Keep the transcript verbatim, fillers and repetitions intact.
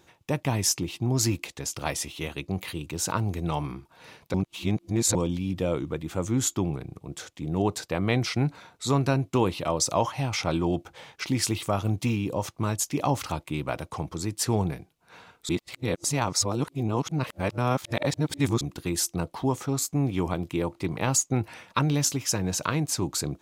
der geistlichen Musik des Dreißigjährigen Krieges angenommen. Nicht nur Lieder über die Verwüstungen und die Not der Menschen, sondern durchaus auch Herrscherlob. Schließlich waren die oftmals die Auftraggeber der Kompositionen. So dem Dresdner Kurfürsten Johann Georg der Erste anlässlich seines Einzugs im